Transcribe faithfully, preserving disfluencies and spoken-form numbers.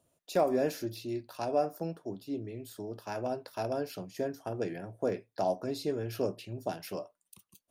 教员时期，台湾风土及民俗台湾台湾省宣传委员会岛根新闻社平反社。